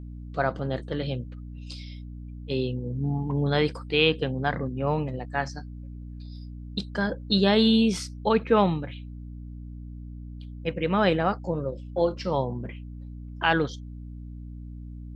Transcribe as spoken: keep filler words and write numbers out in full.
para ponerte el ejemplo, en, un- en una discoteca, en una reunión, en la casa, y, ca- y hay s- ocho hombres. Mi prima bailaba con los ocho hombres. A los